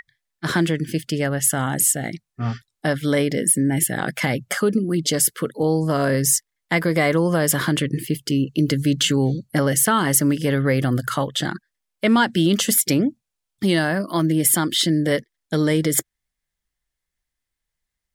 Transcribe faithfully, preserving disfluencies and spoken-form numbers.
one hundred fifty L S Rs, say, right. of leaders, and they say, okay, couldn't we just put all those, aggregate all those one hundred fifty individual L S Is and we get a read on the culture? It might be interesting, you know, on the assumption that the leaders